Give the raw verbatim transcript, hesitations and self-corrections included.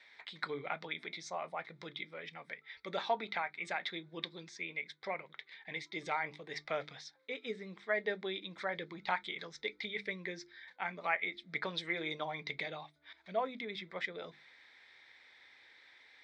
Glue, I believe, which is sort of like a budget version of it. But the hobby tag is actually Woodland Scenics product, and it's designed for this purpose. It is incredibly, incredibly tacky. It'll stick to your fingers, and like it becomes really annoying to get off. And all you do is you brush a little